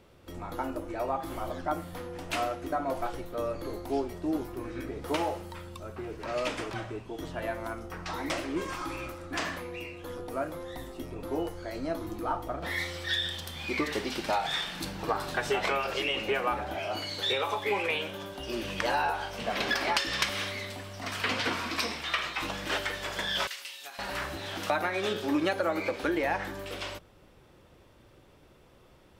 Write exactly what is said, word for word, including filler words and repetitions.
makan ke biawak. Semalam kan uh, kita mau kasih ke Dogo itu, Dori Bego, uh, Dori Bego kesayangan Pak Andi. Nah, kebetulan si Dogo kayaknya belum lapar. Itu jadi kita wah, kasih ke ini biawak. Biawak kok kuning? Iya, sedangnya. Karena ini bulunya terlalu tebal ya.